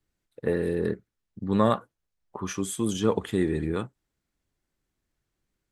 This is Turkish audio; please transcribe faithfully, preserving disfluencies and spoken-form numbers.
Ee, Buna koşulsuzca okey veriyor.